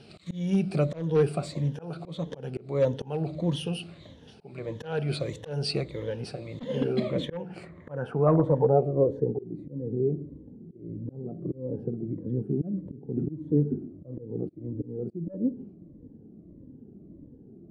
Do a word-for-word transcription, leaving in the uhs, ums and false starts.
y tratando de facilitar las cosas para que puedan tomar los cursos complementarios a distancia que organiza el Ministerio de Educación para ayudarlos a ponerlos en condiciones de eh, dar la prueba de certificación final que conduce al reconocimiento universitario.